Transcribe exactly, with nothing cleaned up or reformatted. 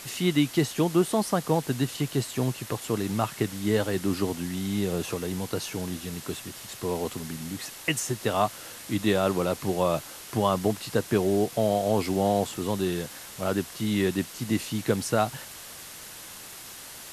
Défi des questions, deux cent cinquante défis et questions qui portent sur les marques d'hier et d'aujourd'hui, euh, sur l'alimentation, l'hygiène, les cosmétiques, sport, automobile, luxe, et cetera. Idéal, voilà, pour, euh, pour un bon petit apéro en, en jouant, en se faisant des, voilà, des petits, des petits défis comme ça.